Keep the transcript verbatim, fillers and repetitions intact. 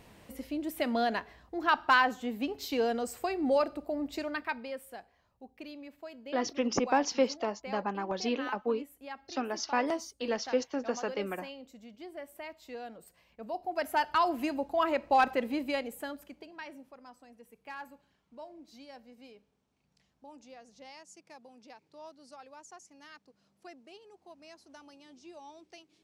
Esse fim de semana, um rapaz de vinte anos foi morto com um tiro na cabeça. Les principals festes de Benaguasil avui són les falles i les festes de setembre. De dezessete anos. Eu vou conversar ao vivo com a repórter Viviane Santos, que tem mais informações desse caso. Bom dia, Vivi. Bom dia, Jéssica. Bom dia a todos. Olha, o assassinato foi bem no começo da manhã de ontem,